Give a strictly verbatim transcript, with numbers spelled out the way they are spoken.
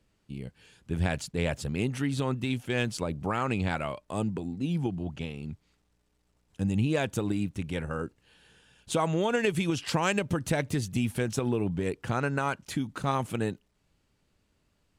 year. They've had they had some injuries on defense. Like Browning had an unbelievable game, and then he had to leave to get hurt. So I'm wondering if he was trying to protect his defense a little bit, kind of not too confident